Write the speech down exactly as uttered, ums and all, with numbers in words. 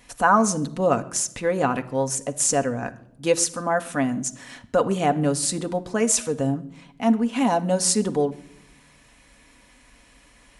thousand books, periodicals, et cetera, gifts from our friends, but we have no suitable place for them, and we have no suitable